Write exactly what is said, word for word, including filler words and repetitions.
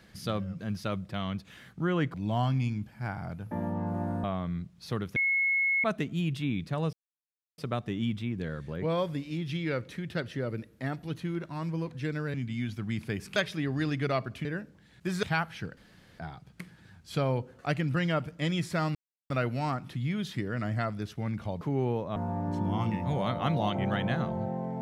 sub yeah. and subtones, really longing pad um, sort of thing. About the E G, tell us about the E G there, Blake. Well, the E G, you have two types. You have an amplitude envelope generator to use the reface. It's actually a really good opportunity. This is a capture app. So I can bring up any sound that I want to use here, and I have this one called Cool. Uh, it's longing. Oh, I'm longing right now.